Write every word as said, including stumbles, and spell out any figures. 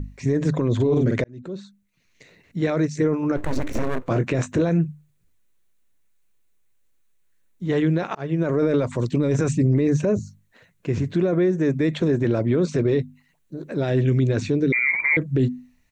accidentes con los juegos mecánicos y ahora hicieron una cosa que se llama Parque Aztlán. Y hay una, hay una rueda de la fortuna de esas inmensas que si tú la ves, de, de hecho desde el avión se ve la iluminación de la